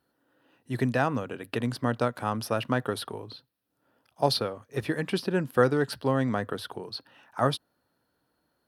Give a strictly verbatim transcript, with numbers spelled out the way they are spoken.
You can download it at gettingsmart.com slash microschools. Also, if you're interested in further exploring microschools, our